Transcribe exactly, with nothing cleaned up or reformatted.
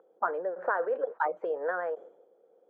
ขอนิดนึงสายวิทย์หรือสายศิลป์อะไร